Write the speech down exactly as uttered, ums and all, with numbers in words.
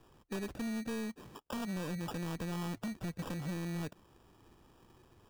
What can I do? I have no interest in all that. I'm focused on him, like,